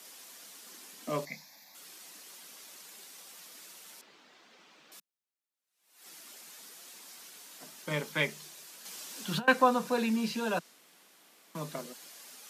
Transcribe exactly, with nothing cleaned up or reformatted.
Ok. Perfecto. ¿Tú sabes cuándo fue el inicio de la... No, tal vez.